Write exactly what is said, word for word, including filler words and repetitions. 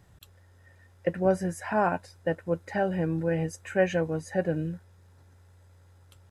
It was his heart that would tell him where his treasure was hidden.